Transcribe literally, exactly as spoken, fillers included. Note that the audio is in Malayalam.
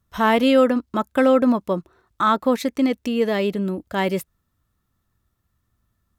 ഭാര്യയോടും മക്കളോടുമൊപ്പം ആഘോഷത്തിനെത്തിയതായിരുന്നു കാര്യസ്ഥൻ